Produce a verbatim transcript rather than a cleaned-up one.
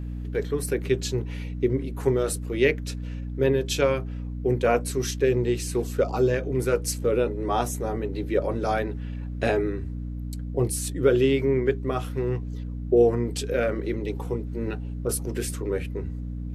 Bei Klosterkitchen eben E-Commerce Projektmanager und da zuständig so für alle umsatzfördernden Maßnahmen, die wir online ähm, uns überlegen, mitmachen und ähm, eben den Kunden was Gutes tun möchten.